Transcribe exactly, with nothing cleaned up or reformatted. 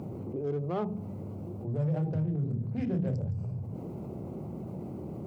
Mais heureusement, vous avez entendu notre cri de détresse.